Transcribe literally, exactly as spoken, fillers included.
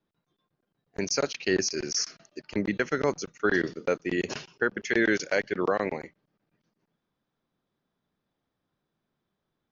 In such cases, it can be difficult to prove that the perpetrators acted wrongly.